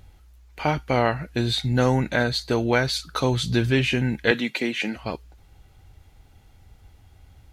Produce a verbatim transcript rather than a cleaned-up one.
Papar is known as the West Coast Division Education Hub.